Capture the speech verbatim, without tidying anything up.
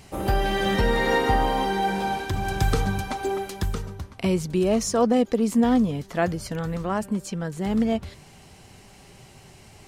S B S odaje priznanje tradicionalnim vlasnicima zemlje